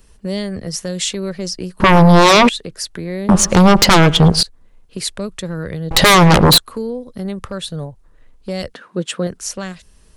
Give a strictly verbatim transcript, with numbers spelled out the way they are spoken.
Then, as though she were his equal in years, experience, and intelligence, he spoke to her in a tone that was cool and impersonal, yet which went slash